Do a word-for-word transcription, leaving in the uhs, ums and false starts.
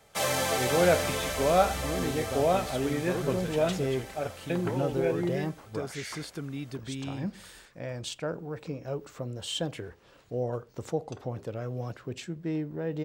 Egoera fisikoa, hilekoa, adibidez, kontuan hartzen dugu damp brush this time, and start working out from the center, or the focal point that I want, which would be right